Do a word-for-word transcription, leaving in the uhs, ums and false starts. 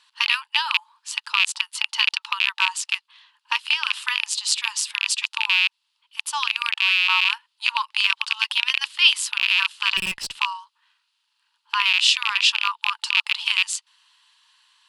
I don't know, said Constance, intent upon her basket. I feel a friend's distress for Mister Thorne. It's all your doing, Mamma. You won't be able to look him in the face when we have flooding next fall. I am sure I shall not want to look at his.